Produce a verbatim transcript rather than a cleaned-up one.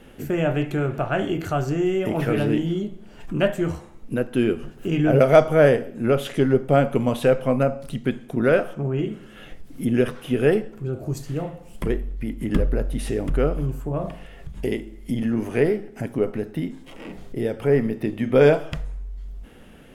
Fait avec, euh, pareil, écrasé, enlever la mie, nature. Nature. Et le... Alors après, lorsque le pain commençait à prendre un petit peu de couleur, oui. il le retirait. Plus croustillant. Oui, puis il l'aplatissait encore. Une fois. Et il l'ouvrait, un coup aplati, et après il mettait du beurre